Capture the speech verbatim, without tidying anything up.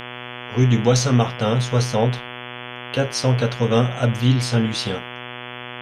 Rue du Bois Saint-Martin, soixante, quatre cent quatre-vingts Abbeville-Saint-Lucien